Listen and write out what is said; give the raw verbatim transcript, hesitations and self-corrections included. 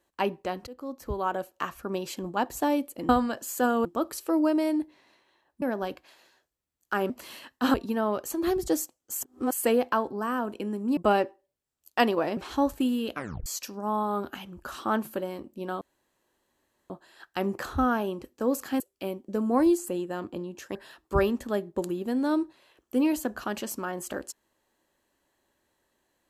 identical to a lot of affirmation websites. And um, so books for women are like, I'm, uh, you know, sometimes just say it out loud in the mirror. But anyway, I'm healthy, I'm strong, I'm confident, you know, I'm kind, those kinds. And the more you say them and you train your brain to like believe in them, then your subconscious mind starts.